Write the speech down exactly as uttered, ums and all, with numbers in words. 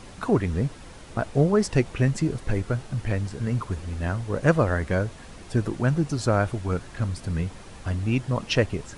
Accordingly, I always take plenty of paper and pens and ink with me now, wherever I go, so that when the desire for work comes to me, I need not check it.